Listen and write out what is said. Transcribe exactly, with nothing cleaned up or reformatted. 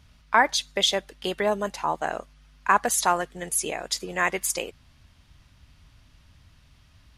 Archbishop Gabriel Montalvo, Apostolic Nuncio to the United States.